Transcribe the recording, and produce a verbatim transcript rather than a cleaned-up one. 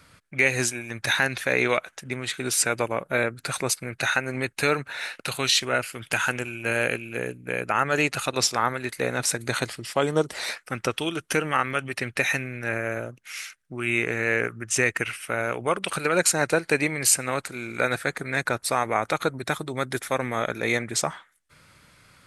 جاهز للامتحان في اي وقت. دي مشكلة الصيدلة. آه، بتخلص من امتحان الميد تيرم، تخش بقى في امتحان ال- ال- ال- العملي، تخلص العملي تلاقي نفسك داخل في الفاينل. فانت طول الترم عمال بتمتحن آه، وبتذاكر. ف... وبرضه خلي بالك سنة تالتة دي من السنوات اللي انا فاكر انها كانت صعبة. اعتقد بتاخدوا مادة فارما الايام دي، صح؟